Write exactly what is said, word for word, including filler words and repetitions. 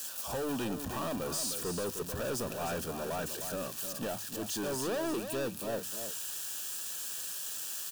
holding promise for both the present life and the life to come. Yeah, which is a really good verse.